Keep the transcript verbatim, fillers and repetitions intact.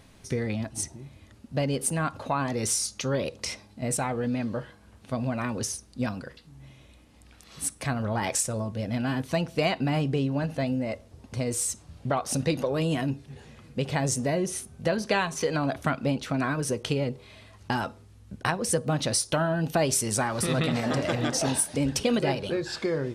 experience, mm-hmm. but it's not quite as strict as I remember from when I was younger. It's kind of relaxed a little bit, and I think that may be one thing that has brought some people in, because those those guys sitting on that front bench when I was a kid, uh, I was a bunch of stern faces I was looking at. It was intimidating. It's scary.